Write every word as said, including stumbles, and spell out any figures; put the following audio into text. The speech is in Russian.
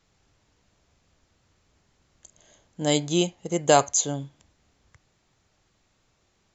найди редакцию